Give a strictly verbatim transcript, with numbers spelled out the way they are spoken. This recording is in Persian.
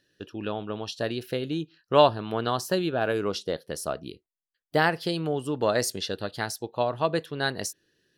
طول عمر مشتری فعلی راه مناسبی برای رشد اقتصادیه. درک این موضوع باعث میشه تا کسب و کارها بتونن